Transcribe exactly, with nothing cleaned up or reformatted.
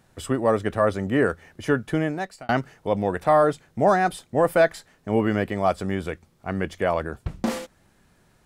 Sweetwater's Guitars and Gear. Be sure to tune in next time. We'll have more guitars, more amps, more effects, and we'll be making lots of music. I'm Mitch Gallagher.